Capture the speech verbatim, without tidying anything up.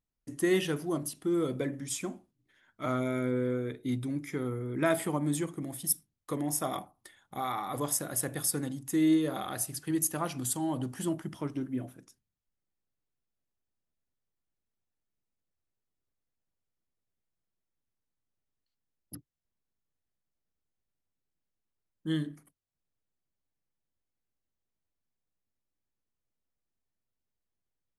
C'était, j'avoue, un petit peu euh, balbutiant. Euh, et donc euh, là, à fur et à mesure que mon fils commence à, à avoir sa, sa personnalité, à, à s'exprimer, et cetera, je me sens de plus en plus proche de lui, en fait. Hmm.